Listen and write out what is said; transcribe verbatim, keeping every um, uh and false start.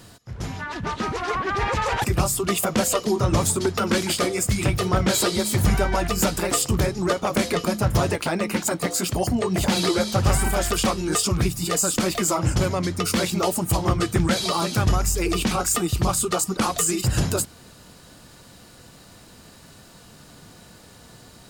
Hast du dich verbessert oder läufst du mit deinem Ready schnell jetzt direkt in mein Messer? Jetzt wird wieder mal dieser Drecksstudenten-Rapper weggebrettert, weil der kleine Keck seinen Text gesprochen und nicht eingerappt hat. Hast du falsch verstanden, ist schon richtig, es heißt Sprechgesang. Hör mal mit dem Sprechen auf und fang mal mit dem Rappen an. Alter Max, ey, ich pack's nicht, machst du das mit Absicht? Das